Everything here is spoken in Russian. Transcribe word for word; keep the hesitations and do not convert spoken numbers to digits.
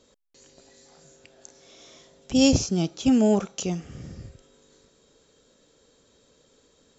песня тимурки